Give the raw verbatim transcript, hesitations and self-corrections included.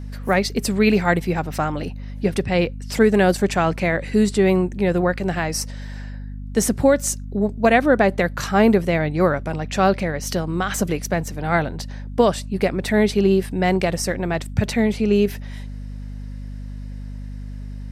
right? It's really hard if you have a family. You have to pay through the nose for childcare. Who's doing, you know, the work in the house? The supports, whatever about, they're kind of there in Europe, and like childcare is still massively expensive in Ireland. But you get maternity leave, men get a certain amount of paternity leave.